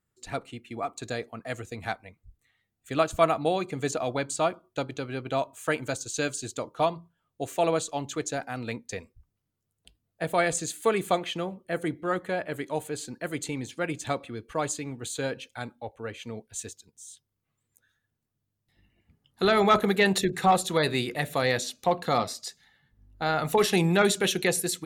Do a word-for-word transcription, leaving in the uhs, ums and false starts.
to help keep you up to date on everything happening. If you'd like to find out more, you can visit our website, w w w dot freight investor services dot com, or follow us on Twitter and LinkedIn. F I S is fully functional. Every broker, every office, and every team is ready to help you with pricing, research, and operational assistance. Hello and welcome again to Castaway, the F I S podcast. Uh, unfortunately, no special guest this